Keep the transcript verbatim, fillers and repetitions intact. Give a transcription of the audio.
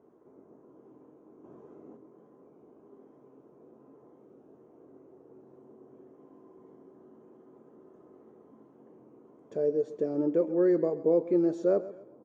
Tie this down, and don't worry about bulking this up.